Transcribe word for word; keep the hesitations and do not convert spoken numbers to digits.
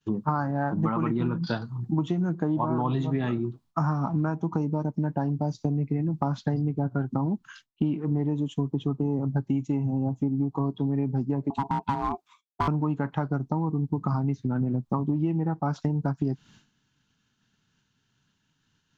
हाँ यार तो बड़ा देखो, बढ़िया लेकिन लगता है मुझे ना कई और बार नॉलेज भी मतलब, आएगी। हाँ मैं तो कई बार अपना टाइम पास करने के लिए ना पास टाइम में क्या करता हूँ कि मेरे जो छोटे छोटे भतीजे हैं या फिर यूँ कहो तो मेरे भैया के जो बेटे हैं, उनको इकट्ठा करता हूँ और उनको कहानी सुनाने लगता हूँ, तो ये मेरा पास टाइम काफी अच्छा